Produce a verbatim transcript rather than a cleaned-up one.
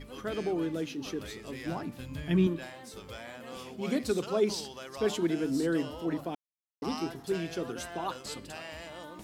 incredible relationships of life. I mean, you get to the place, especially when you've been married forty-five, we can complete each other's thoughts sometimes.